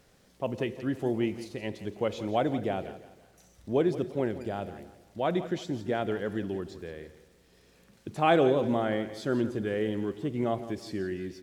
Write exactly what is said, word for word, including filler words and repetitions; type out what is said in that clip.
Probably take three, four weeks to answer the question, why do we gather? What is the point of gathering? Why do Christians gather every Lord's Day? The title of my sermon today, and we're kicking off this series,